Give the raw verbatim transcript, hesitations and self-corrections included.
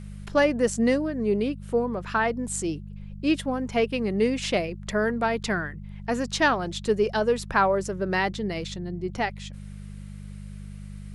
played this new and unique form of hide-and-seek, each one taking a new shape turn by turn, as a challenge to the other's powers of imagination and detection.